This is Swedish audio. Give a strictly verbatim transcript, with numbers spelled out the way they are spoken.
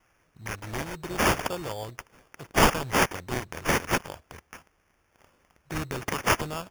med lodrigt förlag och svenska bibelsällskapet. Bibeltexterna